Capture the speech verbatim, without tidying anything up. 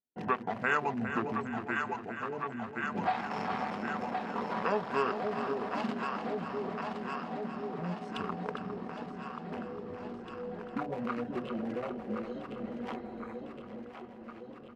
Oh, good.